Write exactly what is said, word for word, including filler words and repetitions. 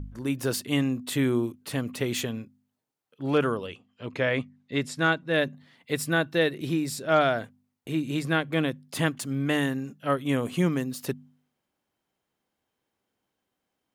leads us into temptation, literally. Okay, it's not that it's not that he's uh, he he's not going to tempt men or you know humans to